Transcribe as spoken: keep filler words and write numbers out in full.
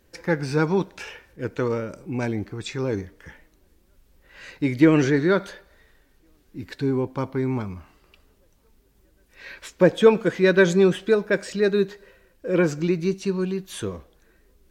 Как зовут этого маленького человека? И где он живет? И кто его папа и мама? В потемках я даже не успел как следует разглядеть его лицо.